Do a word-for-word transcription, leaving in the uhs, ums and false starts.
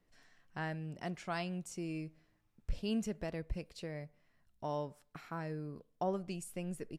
um, and trying to paint a better picture of how all of these things that we